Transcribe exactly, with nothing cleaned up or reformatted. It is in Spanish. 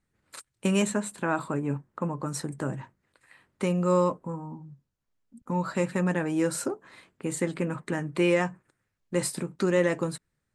En esas trabajo yo como consultora. Tengo un, un jefe maravilloso que es el que nos plantea la estructura de la consultora